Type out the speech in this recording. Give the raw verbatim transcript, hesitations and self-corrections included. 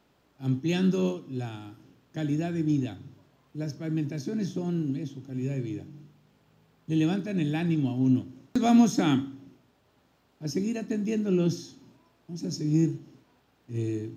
ampliando la calidad de vida. Las pavimentaciones son eso, calidad de vida. Le levantan el ánimo a uno. Vamos a, a seguir atendiéndolos, vamos a seguir eh,